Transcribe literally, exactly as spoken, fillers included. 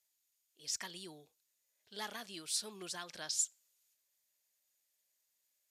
És Caliu. La ràdio som nosaltres.